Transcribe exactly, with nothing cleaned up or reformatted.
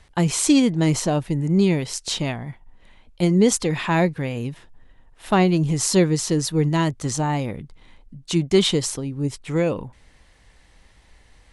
I seated myself in the nearest chair, and Mister Hargrave, finding his services were not desired, judiciously withdrew.